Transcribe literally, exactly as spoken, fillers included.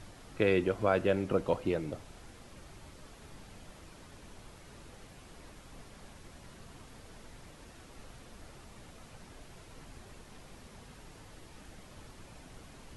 que ellos vayan recogiendo.